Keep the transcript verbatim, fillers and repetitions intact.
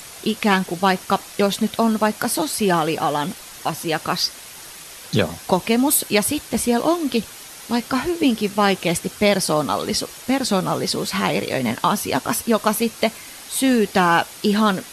ikään kuin vaikka, jos nyt on vaikka sosiaalialan asiakas Joo. kokemus, ja sitten siellä onkin vaikka hyvinkin vaikeasti persoonallisu- persoonallisuushäiriöinen asiakas, joka sitten syytää ihan